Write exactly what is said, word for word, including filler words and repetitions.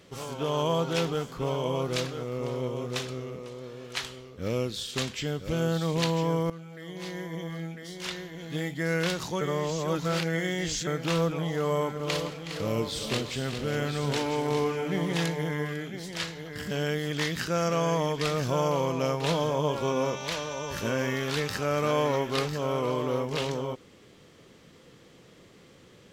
افتاده به کاره از تو که پنهون نیست دیگه خود رازنیش دنیا از تو که پنهون نیست خیلی خراب حالم آقا خیلی خراب حالم آقا